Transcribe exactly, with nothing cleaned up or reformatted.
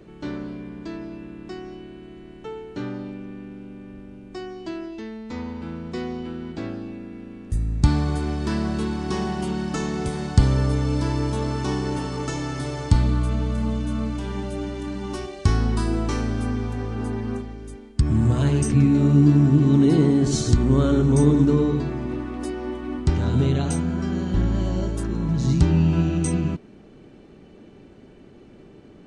Più nessuno al mondo t'amerà così.